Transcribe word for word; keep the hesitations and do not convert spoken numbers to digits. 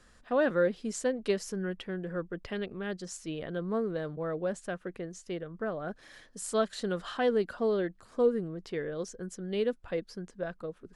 However, he sent gifts in return to Her Britannic Majesty, and among them were a West African state umbrella, a selection of highly colored clothing materials, and some native pipes and tobacco for the